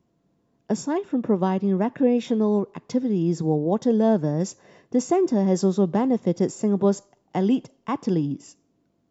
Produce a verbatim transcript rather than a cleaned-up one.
aside from providing recreational activities for water lovers the centre has also benefited Singapore's elite athletes